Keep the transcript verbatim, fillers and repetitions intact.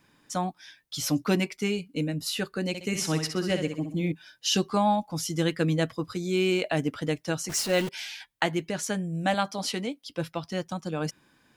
qui sont connectés et même surconnectés, sont exposés à des contenus choquants, considérés comme inappropriés, à des prédateurs sexuels, à des personnes mal intentionnées qui peuvent porter atteinte à leur estime.